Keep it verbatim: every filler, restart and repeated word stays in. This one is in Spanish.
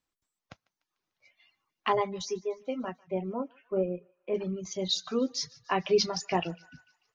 Al año siguiente, McDermott fue Ebenezer Scrooge a "Christmas Carol".